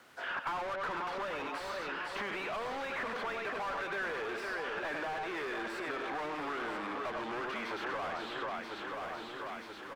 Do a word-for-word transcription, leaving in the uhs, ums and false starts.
our complaints to the only complaint department there is, and that is the throne room of the Lord Jesus Christ.